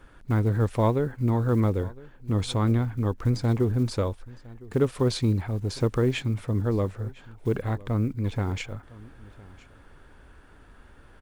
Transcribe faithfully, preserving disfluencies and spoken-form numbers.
Neither her father, nor her mother, nor Sonia, nor Prince Andrew himself could have foreseen how the separation from her lover would act on Natasha.